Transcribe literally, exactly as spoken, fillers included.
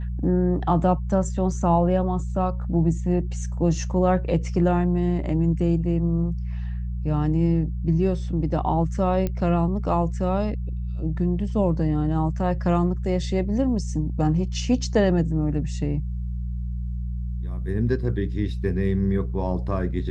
Hmm, adaptasyon sağlayamazsak bu bizi psikolojik olarak etkiler mi? Emin değilim. Yani biliyorsun bir de altı ay karanlık, altı ay gündüz orada, yani altı ay karanlıkta yaşayabilir misin? Ben hiç hiç denemedim öyle bir şeyi. Ya benim de tabii ki hiç deneyimim yok bu altı ay gece